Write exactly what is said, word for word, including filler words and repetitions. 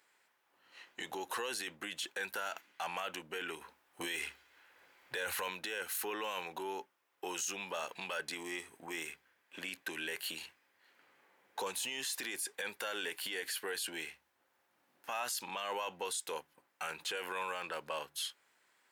You go cross the bridge enter Ahmadu Bello way. Then from there follow am go Ozumba Mbadiwe way lead to Lekki. Continue straight enter Lekki Expressway. Pass Marwa bus stop and Chevron roundabout.